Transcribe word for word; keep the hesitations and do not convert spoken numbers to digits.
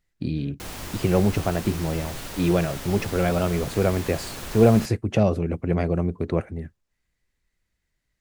y, y generó mucho fanatismo, digamos. Y bueno, muchos problemas económicos. Seguramente has, seguramente has escuchado sobre los problemas económicos que tuvo Argentina.